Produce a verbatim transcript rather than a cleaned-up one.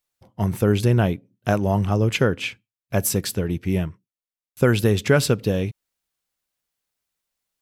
on Thursday night at Long Hollow Church at six thirty p.m. Thursday's dress-up day